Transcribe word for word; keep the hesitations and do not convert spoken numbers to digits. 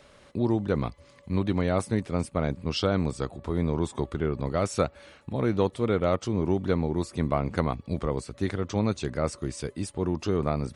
U rubljama nudimo jasnu i transparentnu šemu za kupovinu ruskog prirodnog gasa, moraju da otvore račun u rubljama u ruskim bankama. Upravo sa tih računa će gas koji se isporučuje u danas